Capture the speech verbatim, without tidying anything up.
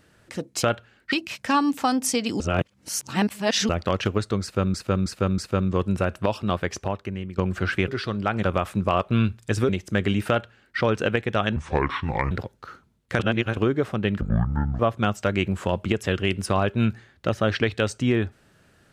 Kritik kam von C D U. Sagt deutsche Rüstungsfirmen Firmen, Firmen würden seit Wochen auf Exportgenehmigungen für schwere schon lange Waffen warten. Es wird nichts mehr geliefert. Scholz erwecke da einen falschen Eindruck. Katharina Röge von den Grünen warf Merz dagegen vor, Bierzeltreden zu halten. Das sei schlechter Stil.